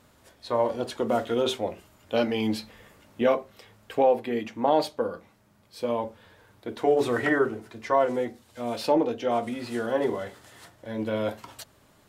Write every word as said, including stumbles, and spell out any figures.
So let's go back to this one. That means, yep, twelve gauge Mossberg. So the tools are here to, to try to make uh, some of the job easier anyway. And uh,